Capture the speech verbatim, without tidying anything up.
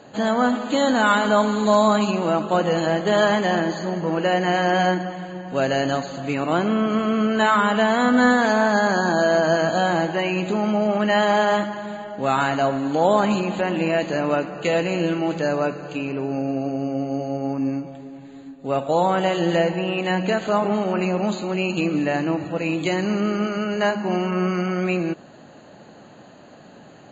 توكل على الله وقد هدانا سبلنا ولنصبرن على ما آذيتمونا وعلى الله فليتوكل المتوكلون وقال الذين كفروا لرسلهم لنخرجنكم من